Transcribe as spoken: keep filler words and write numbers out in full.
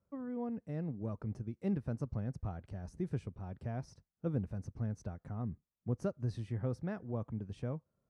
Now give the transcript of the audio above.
Hello everyone, and welcome to the In Defense of Plants podcast, the official podcast of in defense of plants dot com. What's up? This is your host, Matt. Welcome to the show.